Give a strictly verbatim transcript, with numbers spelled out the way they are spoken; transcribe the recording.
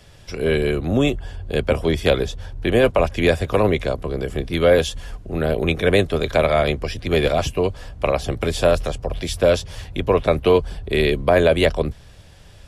Eh, muy eh, perjudiciales. Primero, para la actividad económica, porque en definitiva es una, un incremento de carga impositiva y de gasto para las empresas, transportistas, y por lo tanto eh, va en la vía contraria.